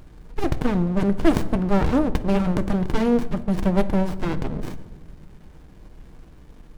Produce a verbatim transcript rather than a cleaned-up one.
This time, when kids could go out beyond the confines of Mister Whittle's garden.